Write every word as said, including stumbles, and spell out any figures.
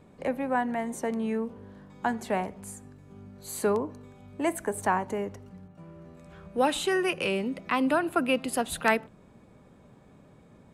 everyone mention you on threads. So let's get started. Watch till the end and don't forget to subscribe.